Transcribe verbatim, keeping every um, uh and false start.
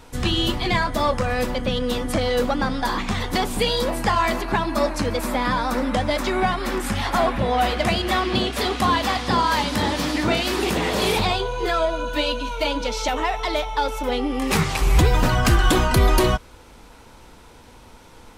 Feet and elbow work the thing into a mamba. The scene starts to crumble to the sound of the drums. Oh boy, there ain't no need to buy that diamond ring. It ain't no big thing, just show her a little swing.